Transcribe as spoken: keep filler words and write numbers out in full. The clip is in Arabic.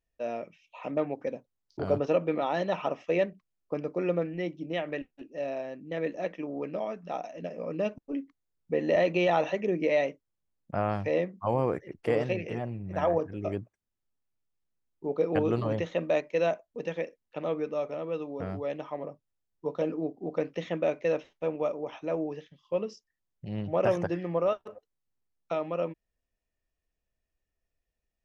في الحمام وكده، وكان اه. متربي معانا حرفيا. كنا كل ما بنيجي نعمل آه نعمل اكل ونقعد ع- ناكل، بنلاقيه جاي على الحجر ويجي قاعد. اه فاهم؟ هو انت كائن متخيل؟ كائن آه، اتعود حلو بقى. جدا. وك- كان و- لونه ايه؟ وتخن بقى كده، وتخن. كان ابيض، اه كان ابيض و- اه. وعينه حمراء. وكان و- وكان تخن بقى كده، فاهم؟ و- وحلو وتخن خالص. امم مره من ضمن تختخ. المرات، آه، مره